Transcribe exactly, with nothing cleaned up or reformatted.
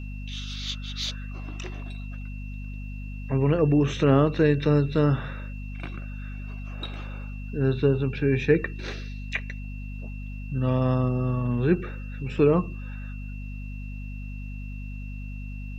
A on je obou stran, tady ta, ta, to je ten převěšek na zip, jsem se dal.